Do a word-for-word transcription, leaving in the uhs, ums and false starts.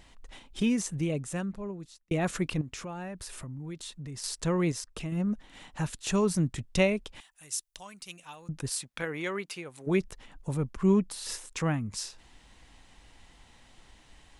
He's the example which the African tribes from which these stories came have chosen to take as pointing out the superiority of wit over brute strength.